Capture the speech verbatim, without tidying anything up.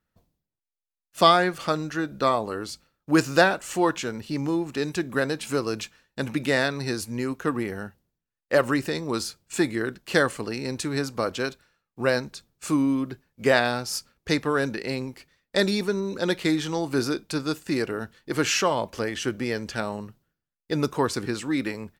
Five hundred dollars. With that fortune, he moved into Greenwich Village and began his new career. Everything was figured carefully into his budget: rent, food, gas, paper and ink, and even an occasional visit to the theater if a Shaw play should be in town. In the course of his reading,